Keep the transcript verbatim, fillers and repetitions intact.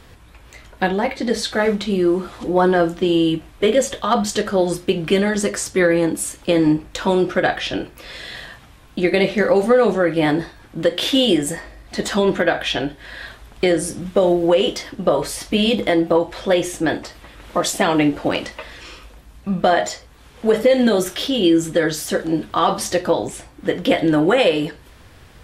I'd like to describe to you one of the biggest obstacles beginners experience in tone production. You're going to hear over and over again, the keys to tone production is bow weight, bow speed, and bow placement, or sounding point. But within those keys, there's certain obstacles that get in the way